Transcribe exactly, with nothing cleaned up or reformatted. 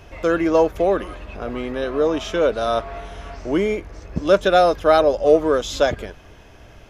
thirty, low forty. I mean, it really should. Uh, we lifted out of the throttle over a second.